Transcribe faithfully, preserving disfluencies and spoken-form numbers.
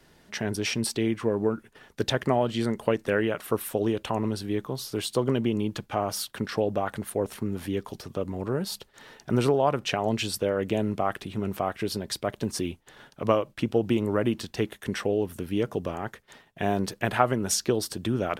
transition stage where we're the technology isn't quite there yet for fully autonomous vehicles. There's still going to be a need to pass control back and forth from the vehicle to the motorist. And there's a lot of challenges there, again, back to human factors and expectancy, about people being ready to take control of the vehicle back and, and having the skills to do that.